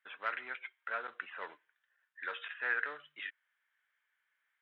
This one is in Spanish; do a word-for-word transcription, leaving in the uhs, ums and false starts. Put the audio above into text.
los barrios Prado Pisón, Los Cedros y